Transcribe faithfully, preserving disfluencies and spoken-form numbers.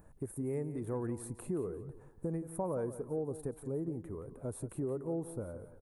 If the end is already secured, then it follows that all the steps leading to it are secured also.